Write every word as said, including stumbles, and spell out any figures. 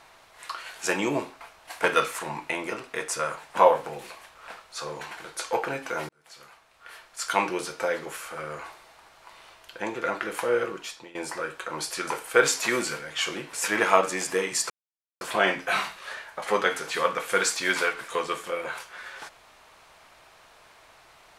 the new pedal from Engel. It's a Powerball. So let's open it, and it's, uh, it's comes with the tag of uh, Engel amplifier, which means like I'm still the first user. Actually, it's really hard these days to find a product that you are the first user because of uh,